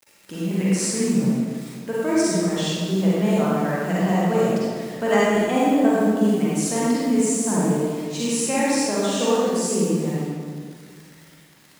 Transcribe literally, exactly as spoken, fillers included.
gave him extremely. The first impression he had made on her had had weight, but at the end of the evening spent in his society, she scarce fell short of seeing him.